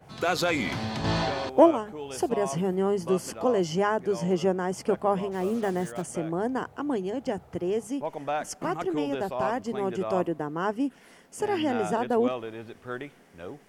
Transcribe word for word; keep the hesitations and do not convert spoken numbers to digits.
Itajaí. Olá! Sobre as reuniões dos colegiados regionais que ocorrem ainda nesta semana, amanhã, dia treze, às quatro e meia da tarde, no auditório da M A V, será realizada a